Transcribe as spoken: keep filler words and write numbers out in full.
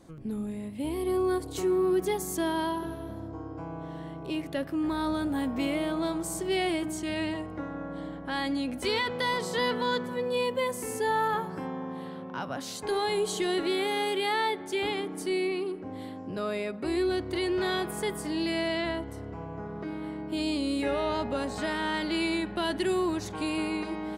Но я верила в чудеса, их так мало на белом свете. Они где-то живут в небесах, а во что еще верят дети? Но ей было тринадцать лет, и ее обожали подружки.